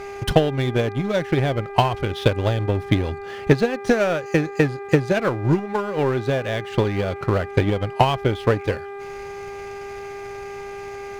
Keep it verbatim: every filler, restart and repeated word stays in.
told me that you actually have an office at Lambeau Field. Is that uh, is, is is that a rumor, or is that actually uh, correct that you have an office right there?